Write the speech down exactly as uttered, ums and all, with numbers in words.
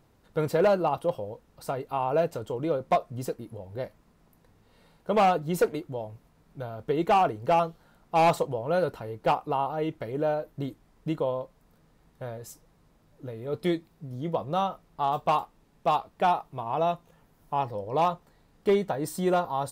並且咧立咗何西亞咧就做呢個北以色列王嘅。咁啊，以色列王誒比加年間，亞述王咧就提格拉比咧列呢、這個誒嚟到奪以雲啦、亞伯、伯加馬啦、亞羅啦、基底斯啦、亞